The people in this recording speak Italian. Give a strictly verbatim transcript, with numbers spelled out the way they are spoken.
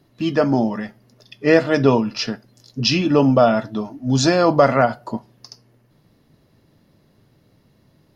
P d'amore, R dolce, G lombardo, museo baracco.